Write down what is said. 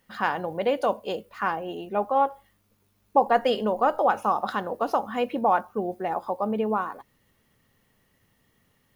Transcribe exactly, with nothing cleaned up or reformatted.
ค่ะหนูไม่ได้จบเอกไทยแล้วก็ปกติหนูก็ตรวจสอบอะค่ะหนูก็ส่งให้พี่บอสพรูฟแล้วเขาก็ไม่ได้ว่าอะไร